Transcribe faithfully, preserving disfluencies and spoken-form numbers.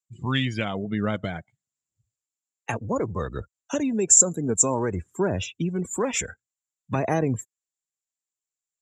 freeze out. We'll be right back. At Whataburger, how do you make something that's already fresh even fresher? By adding